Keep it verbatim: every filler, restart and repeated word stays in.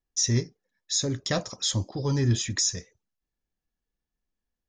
seuls quatre sont couronnés de succès.